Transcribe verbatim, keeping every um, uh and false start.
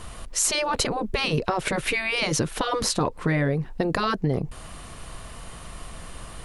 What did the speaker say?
See what it will be after a few years of farm stock rearing and gardening.